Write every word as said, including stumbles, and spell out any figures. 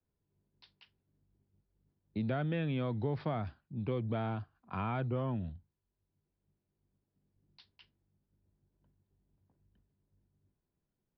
Ìdámẹ́rin ọgọ́fà dọ́gba àádọ́rùn-ún.